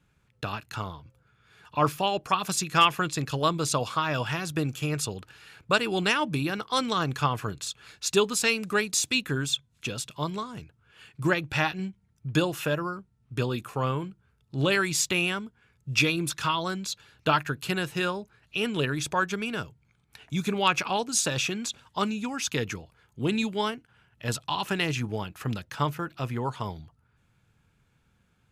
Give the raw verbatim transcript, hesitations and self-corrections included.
dot com. Our Fall Prophecy Conference in Columbus, Ohio has been canceled, but it will now be an online conference. Still the same great speakers, just online. Greg Patton, Bill Federer, Billy Crone, Larry Stamm, James Collins, Doctor Kenneth Hill, and Larry Spargimino. You can watch all the sessions on your schedule, when you want, as often as you want, from the comfort of your home.